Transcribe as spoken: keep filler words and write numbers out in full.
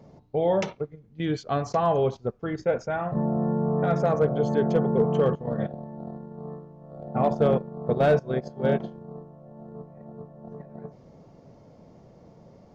Or we can use Ensemble, which is a preset sound. Kind of sounds like just your typical church organ. Also, the Leslie switch.